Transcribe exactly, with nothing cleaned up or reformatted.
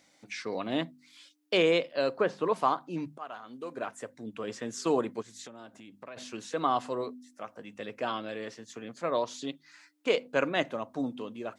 e eh, questo lo fa imparando grazie appunto ai sensori posizionati presso il semaforo. Si tratta di telecamere, sensori infrarossi che permettono appunto di raccogliere